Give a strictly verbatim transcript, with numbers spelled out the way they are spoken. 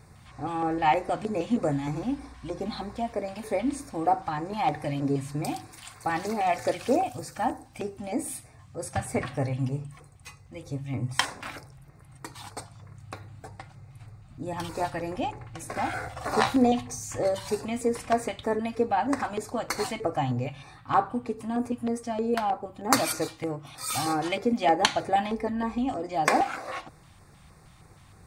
Like अभी नहीं बना है, लेकिन हम क्या करेंगे फ्रेंड्स, थोड़ा पानी ऐड करेंगे इसमें। पानी ऐड करके उसका थिकनेस उसका सेट करेंगे। देखिए फ्रेंड्स, ये हम क्या करेंगे, इसका थिकनेस थिकनेस इसका सेट करने के बाद हम इसको अच्छे से पकाएंगे। आपको कितना थिकनेस चाहिए आप उतना रख सकते हो, आ, लेकिन ज़्यादा पतला नहीं करना है और ज़्यादा